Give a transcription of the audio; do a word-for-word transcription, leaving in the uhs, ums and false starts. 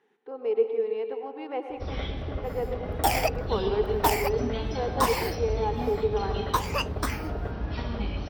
तो मेरे क्यों नहीं है, तो वो भी वैसे एक्टिविटीज करता जैसे फॉलोअर्स हैं, तो ऐसा देखिए आजकल के ज़माने में।